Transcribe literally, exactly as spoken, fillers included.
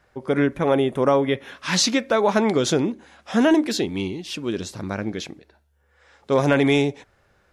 그를 평안히 돌아오게 하시겠다고 한 것은 하나님께서 이미 십오 절에서 다 말한 것입니다. 또 하나님이